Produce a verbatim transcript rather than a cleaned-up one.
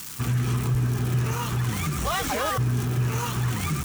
我操！